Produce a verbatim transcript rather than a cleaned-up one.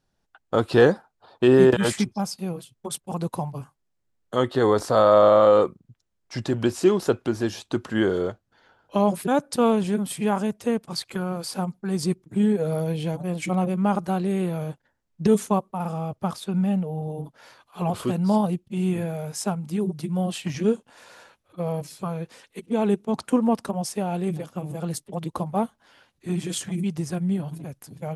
Ok. Et Et puis, je euh, suis tu... passé au, au sport de combat. Ok, ouais, ça. Tu t'es blessé ou ça te plaisait juste plus euh, En fait, euh, je me suis arrêté parce que ça me plaisait plus. Euh, j'avais, j'en avais marre d'aller euh, deux fois par, par semaine au, à au foot? l'entraînement et puis euh, samedi ou dimanche, jeu. Euh, enfin, et puis à l'époque, tout le monde commençait à aller vers, vers les sports du combat et je suivis des amis en fait vers